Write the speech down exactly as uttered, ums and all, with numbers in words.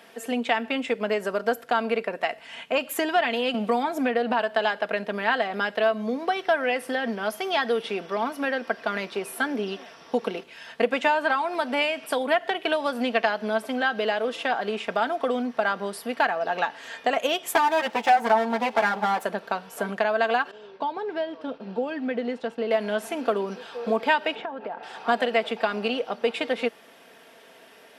Wrestling चॅम्पियनशिपमध्ये जबरदस्त कामगिरी करतायत। एक सिल्वर आणि एक ब्रॉन्झ मेडल भारताला आतापर्यंत मिळालंय, मात्र Mumbaikar wrestler Narsing यादवची bronze medal पटकावण्याची संधी हुकली। रिपेचार्ज राऊंडमध्ये चौऱ्याहत्तर किलो वजनी गटात नरसिंगला बेलारूसच्या अली शबानूकडून पराभव स्वीकारावा लागला। त्याला एक सहा रिपेचार्ज राऊंडमध्ये पराभवाचा धक्का सहन करावा लागला। कॉमनवेल्थ गोल्ड मेडलिस्ट असलेल्या नरसिंगकडून मोठ्या अपेक्षा होत्या, मात्र त्याची कामगिरी अपेक्षित अशी